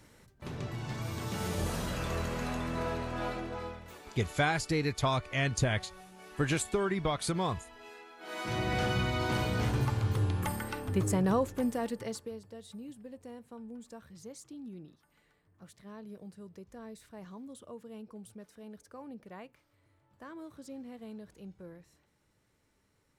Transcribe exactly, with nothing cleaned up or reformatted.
Get fast data, talk, and text for just thirty bucks a month. Dit zijn de hoofdpunten uit het S B S Dutch nieuwsbulletin van woensdag zestien juni. Australië onthult details vrijhandelsovereenkomst met Verenigd Koninkrijk. Tamilgezin herenigd in Perth.